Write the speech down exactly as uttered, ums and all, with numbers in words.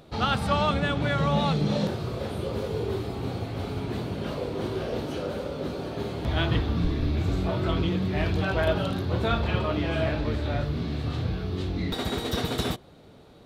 Last song and then we're on. Andy. I don't need a ambush pad. What's up? I don't need an ambush pad.